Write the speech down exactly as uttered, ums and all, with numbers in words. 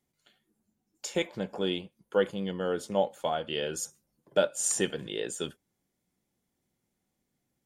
Technically, breaking a mirror is not five years, but seven years of